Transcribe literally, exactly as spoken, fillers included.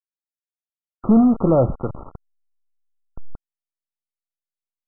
tien kleisters.